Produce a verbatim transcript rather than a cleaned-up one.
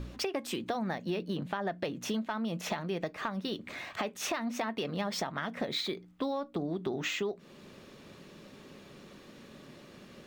这个举动呢，也引发了北京方面强烈的抗议，还呛瞎点名要小马可仕多读读书。